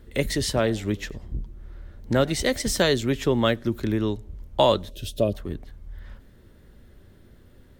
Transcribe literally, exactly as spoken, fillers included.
exercise ritual. Now, this exercise ritual might look a little odd to start with.